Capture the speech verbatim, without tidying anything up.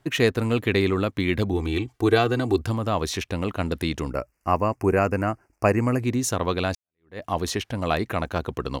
ക്ഷേത്രങ്ങൾക്കിടയിലുള്ള പീഠഭൂമിയിൽ പുരാതന ബുദ്ധമത അവശിഷ്ടങ്ങൾ കണ്ടെത്തിയിട്ടുണ്ട്, അവ പുരാതന പരിമളഗിരി സർവകലാശാലയുടെ അവശിഷ്ടങ്ങളായി കണക്കാക്കപ്പെടുന്നു.